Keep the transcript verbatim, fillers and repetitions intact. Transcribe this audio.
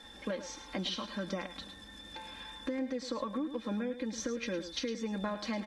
place and shot her dead. Then they saw a group of American soldiers chasing about ten